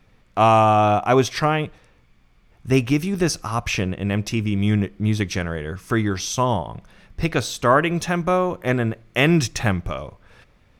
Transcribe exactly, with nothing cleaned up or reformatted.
Uh, I was trying. They give you this option in M T V mu- Music Generator for your song. Pick a starting tempo and an end tempo.